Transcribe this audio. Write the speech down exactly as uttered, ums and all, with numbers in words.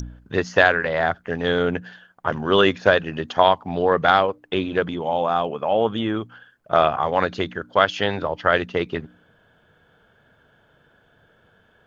this Saturday afternoon. I'm really excited to talk more about A E W All Out with all of you. Uh, I want to take your questions. I'll try to take it.